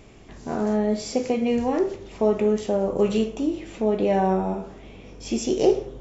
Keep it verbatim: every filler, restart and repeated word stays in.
uh, secondary one for those uh O J T for their C C A